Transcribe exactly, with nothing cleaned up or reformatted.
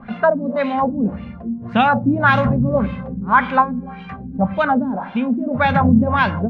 पत्तर महबूब सह तीन आरोपीकडून आठ लाख छप्पन हजार तीनशे रुपयाचा मुद्देमाल